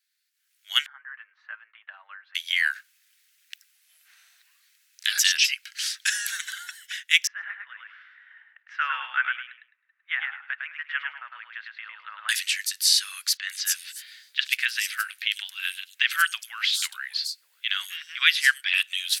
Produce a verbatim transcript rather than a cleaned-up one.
one hundred seventy dollars a year. That's, That's it. cheap. Exactly. So, I mean, yeah, I think the general public just feels, oh, life insurance is so expensive just because they've heard of people that, they've heard the worst stories. You know, you always hear bad news